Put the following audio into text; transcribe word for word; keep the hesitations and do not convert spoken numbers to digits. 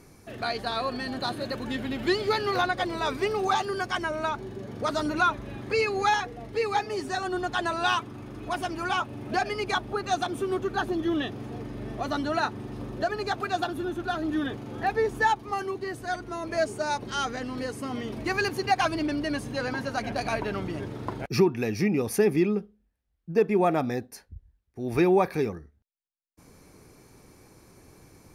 Bah ça mais nous t'a souhaité pour qu'il vienne venir nous là dans canal là, venir ouais nous dans canal là. Watandou là, puis ouais, puis ouais misère nous dans canal là. Watandou là, Dominique a prêté ça sur nous toute la journée. Watandou là, Dominique a prêté ça sur nous toute la journée. Et puis simplement nous qui seulement Bessap avec nous mes amis. Que Philippe Cité ka venir même demain Cité, mais c'est ça qui t'a arrêté nous bien. Jodelin Junior Saint-Ville depuis Wanamet pour V O A Créole.